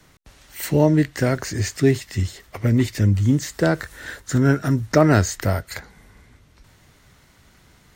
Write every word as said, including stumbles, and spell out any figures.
Vormittags ist richtig, aber nicht am Dienstag, sondern am Donnerstag.